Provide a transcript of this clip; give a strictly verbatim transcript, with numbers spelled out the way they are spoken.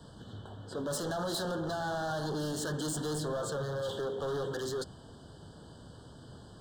So basin na mo isunod nga i-suggest guys, so asa mo tuyok diri